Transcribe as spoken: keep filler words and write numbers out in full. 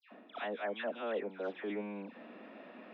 I, I met her in the filling